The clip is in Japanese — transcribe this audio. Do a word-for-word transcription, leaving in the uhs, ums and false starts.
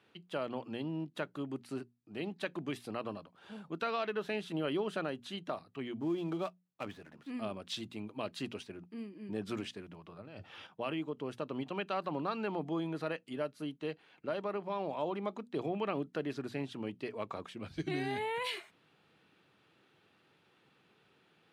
ピッチャーの粘着物、粘着物質などなど、うん、疑われる選手には容赦ないチーターというブーイングが浴びせられます、うん、あまあチーティング、まあチートしてる、うんうんね、ズルしてるってことだね。悪いことをしたと認めた後も何年もブーイングされ、イラついてライバルファンを煽りまくってホームラン打ったりする選手もいてワクワクしますよね、えー